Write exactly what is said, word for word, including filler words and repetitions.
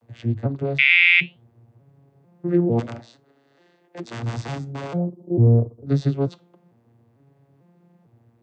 If you come to us, reward us. It's awesome. This is what's